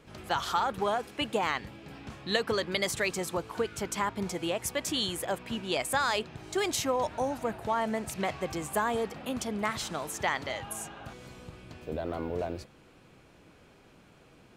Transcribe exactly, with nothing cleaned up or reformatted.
The hard work began. Local administrators were quick to tap into the expertise of P B S I to ensure all requirements met the desired international standards. Sudah enam bulan